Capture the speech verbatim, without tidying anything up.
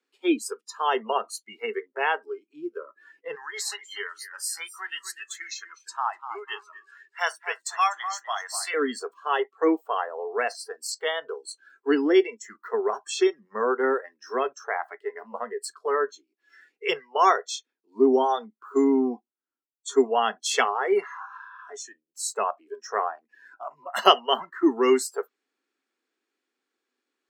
case of Thai monks behaving badly either. In recent years, the sacred institution of Thai Buddhism has been tarnished by a series of high-profile arrests and scandals relating to corruption, murder, and drug trafficking among its clergy. In March, Luang Pu Tuan Chai, I should stop even trying, a, a monk who rose to